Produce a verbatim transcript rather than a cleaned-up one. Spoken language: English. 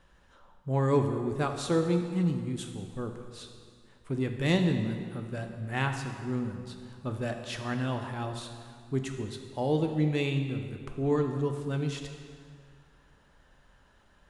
Moreover, without serving any useful purpose. For the abandonment of that mass of ruins, of that charnel house, which was all that remained of the poor little Flemish